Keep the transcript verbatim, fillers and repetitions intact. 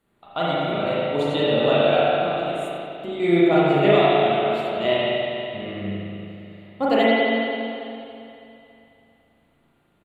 兄貴がね、教えるの前から、いいですっていう感じではありましたね。うん。またね、